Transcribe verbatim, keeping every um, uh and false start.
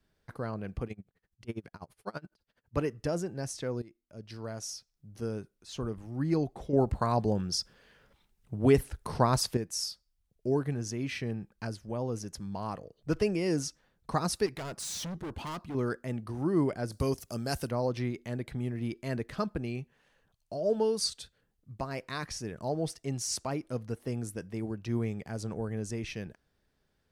background and putting Dave out front, but it doesn't necessarily address the sort of real core problems with CrossFit's organization as well as its model. The thing is, CrossFit got super popular and grew as both a methodology and a community and a company almost by accident, almost in spite of the things that they were doing as an organization.